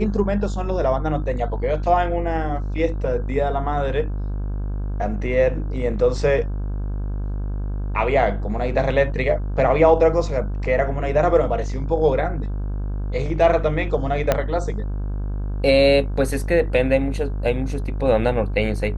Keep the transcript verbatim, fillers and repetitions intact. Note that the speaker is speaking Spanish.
instrumentos son los de la banda norteña? Porque yo estaba en una fiesta del Día de la Madre, antier, y entonces había como una guitarra eléctrica, pero había otra cosa que era como una guitarra, pero me parecía un poco grande. ¿Es guitarra también como una guitarra clásica? Eh, pues es que depende, hay muchos, hay muchos tipos de bandas norteñas. Hay,